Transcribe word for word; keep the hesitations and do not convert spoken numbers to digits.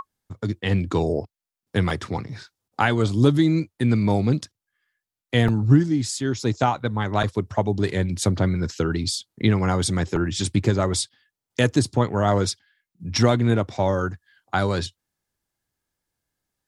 an end goal in my twenties. I was living in the moment and really seriously thought that my life would probably end sometime in the thirties, you know, when I was in my thirties, just because I was at this point where I was drugging it up hard. I was